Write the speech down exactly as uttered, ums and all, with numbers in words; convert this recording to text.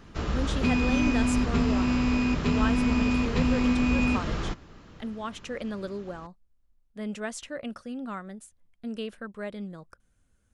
When she had lain thus for a while, the wise woman carried her into her cottage, and washed her in the little well, then dressed her in clean garments, and gave her bread and milk.